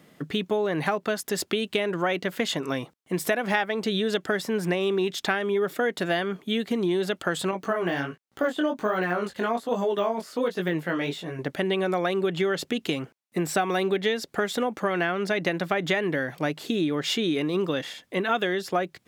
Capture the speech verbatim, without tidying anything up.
people and help us to speak and write efficiently. Instead of having to use a person's name each time you refer to them, you can use a personal pronoun. Personal pronouns can also hold all sorts of information, depending on the language you are speaking. In some languages, personal pronouns identify gender, like he or she in English. In others, like